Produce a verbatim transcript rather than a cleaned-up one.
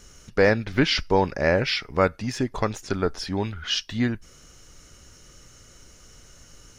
Band Wishbone Ash war diese Konstellation Stil.